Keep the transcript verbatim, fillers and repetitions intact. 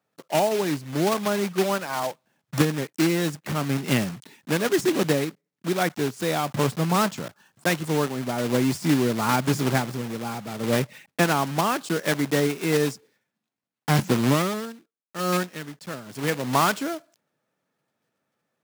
always more money going out than there is coming in. Then every single day, we like to say our personal mantra. Thank you for working with me, by the way. You see we're live. This is what happens when you're live, by the way. And our mantra every day is, I have to learn, earn, and return. So we have a mantra.